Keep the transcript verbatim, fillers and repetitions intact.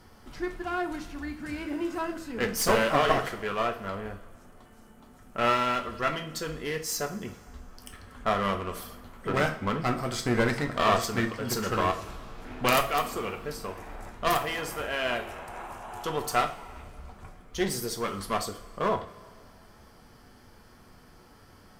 A trip that I wish to recreate anytime soon. It's, uh, oh, oh you should be alive now, yeah. Uh, Remington eight seventy. I don't have enough Where? money. I, I just need anything. Oh, I just it's need in, it's in the bar. Well, I've, I've still got a pistol. Oh, here's the uh, double tap. Jesus, this weapon's massive. Oh.